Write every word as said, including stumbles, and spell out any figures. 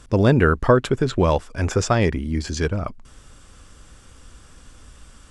The lender parts with his wealth and society uses it up.